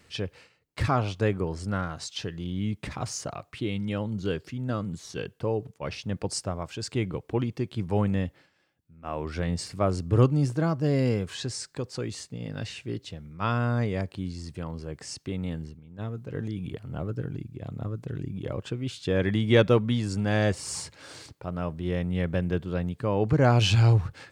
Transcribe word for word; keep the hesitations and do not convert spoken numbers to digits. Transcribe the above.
czy każdego z nas, czyli kasa, pieniądze, finanse, to właśnie podstawa wszystkiego. Polityki, wojny, małżeństwa, zbrodni, zdrady. Wszystko, co istnieje na świecie, ma jakiś związek z pieniędzmi. Nawet religia, nawet religia, nawet religia. Oczywiście, religia to biznes. Panowie, nie będę tutaj nikogo obrażał.